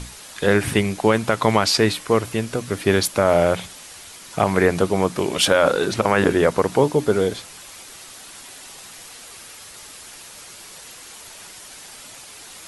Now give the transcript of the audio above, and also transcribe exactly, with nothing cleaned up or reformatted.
El cincuenta coma seis por ciento prefiere estar hambriento como tú. O sea, es la mayoría por poco, pero es.